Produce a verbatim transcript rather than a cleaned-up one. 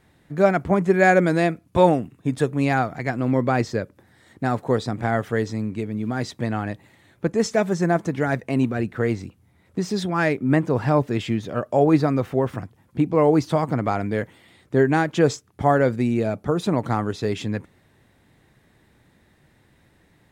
gun, I pointed it at him, and then, boom, he took me out. I got no more bicep. Now, of course, I'm paraphrasing, giving you my spin on it. But this stuff is enough to drive anybody crazy. This is why mental health issues are always on the forefront. People are always talking about them. They're, they're not just part of the uh, personal conversation. That